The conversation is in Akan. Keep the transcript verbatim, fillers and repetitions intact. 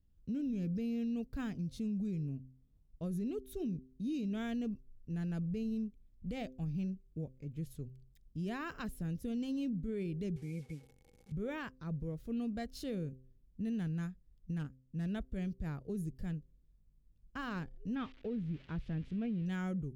no nuabenyin no ka nchingui no ozi no tum yi no ana nana benyin de ohen wo edweso ya Asante nenyi bre de biribi bra aborofo no beche ne nana na nana prempe a ozikan a na ozi Asante manyina do